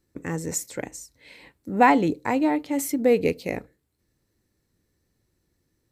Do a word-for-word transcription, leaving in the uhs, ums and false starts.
از استرس. ولی اگر کسی بگه که